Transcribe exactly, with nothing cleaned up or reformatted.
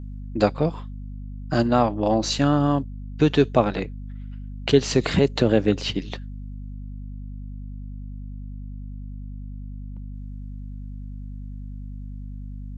D'accord? Un arbre ancien peut te parler. Quel secret te révèle-t-il?